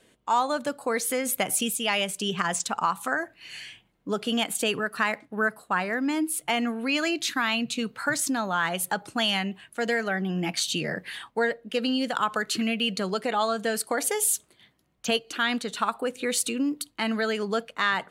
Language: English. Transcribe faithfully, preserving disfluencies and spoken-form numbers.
all of the courses that C C I S D has to offer, looking at state requir- requirements, and really trying to personalize a plan for their learning next year. We're giving you the opportunity to look at all of those courses, take time to talk with your student, and really look at